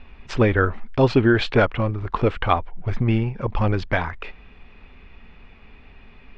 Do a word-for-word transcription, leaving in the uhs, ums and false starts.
Later, Elzevir stepped onto the cliff top with me upon his back.